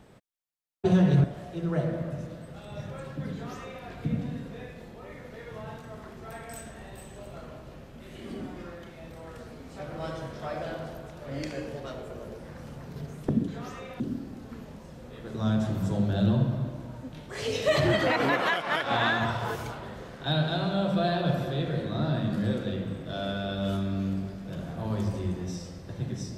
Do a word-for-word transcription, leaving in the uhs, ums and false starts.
Behind you, in the red. Favorite line from Full Metal? uh, I, I don't know if I have a favorite line, really. Um, I always do this. I think it's